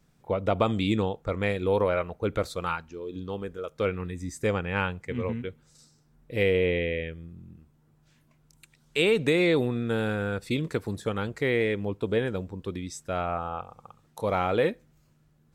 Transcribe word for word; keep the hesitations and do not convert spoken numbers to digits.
da bambino per me loro erano quel personaggio, il nome dell'attore non esisteva neanche, mm-hmm. proprio. E... ed è un uh, film che funziona anche molto bene da un punto di vista corale,